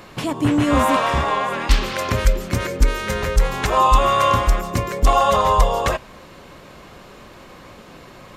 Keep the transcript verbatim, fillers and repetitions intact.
Happy music.